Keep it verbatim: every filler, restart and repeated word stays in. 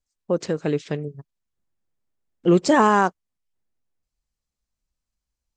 โฮเทลแคลิฟอร์เนียรู้จัก